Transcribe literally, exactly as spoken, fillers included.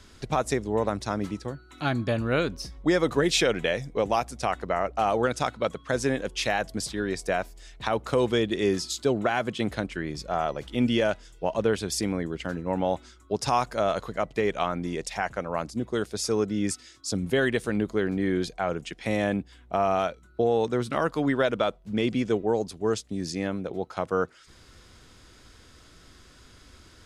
To Pod Save the World, I'm Tommy Vitor. I'm Ben Rhodes. We have a great show today. We have a lot to talk about. Uh, we're going to talk about the president of Chad's mysterious death, how COVID is still ravaging countries uh, like India, while others have seemingly returned to normal. We'll talk uh, a quick update on the attack on Iran's nuclear facilities, some very different nuclear news out of Japan. Uh, well, there was an article we read about maybe the world's worst museum that we'll cover.